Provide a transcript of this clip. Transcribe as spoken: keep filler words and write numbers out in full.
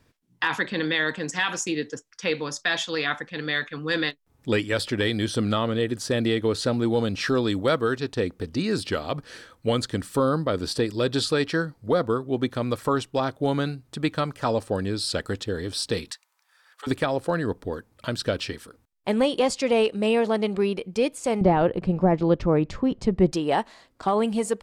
African Americans have a seat at the table, especially African American women. Late yesterday, Newsom nominated San Diego Assemblywoman Shirley Weber to take Padilla's job. Once confirmed by the state legislature, Weber will become the first black woman to become California's Secretary of State. For the California Report, I'm Scott Schaefer. And late yesterday, Mayor London Breed did send out a congratulatory tweet to Padilla, calling his